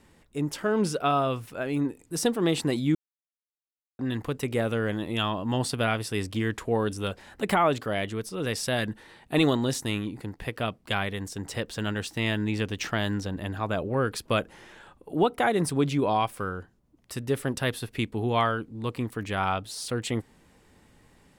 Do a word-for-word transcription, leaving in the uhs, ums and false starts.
In terms of, I mean, this information that you and put together, and you know, most of it obviously is geared towards the, the college graduates. As I said, anyone listening, you can pick up guidance and tips and understand these are the trends and, and how that works. But what guidance would you offer to different types of people who are looking for jobs, searching